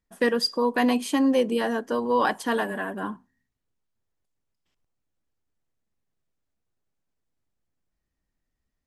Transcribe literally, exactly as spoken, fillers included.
फिर उसको कनेक्शन दे दिया था तो वो अच्छा लग रहा था।